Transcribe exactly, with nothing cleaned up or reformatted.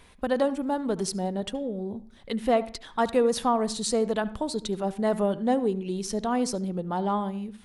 But I don't remember this man at all. In fact, I'd go as far as to say that I'm positive I've never knowingly set eyes on him in my life.